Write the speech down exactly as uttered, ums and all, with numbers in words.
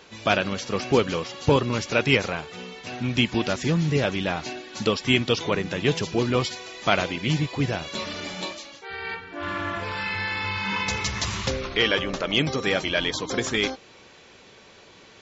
Para nuestros pueblos, por nuestra tierra. Diputación de Ávila. doscientos cuarenta y ocho pueblos para vivir y cuidar. El Ayuntamiento de Ávila les ofrece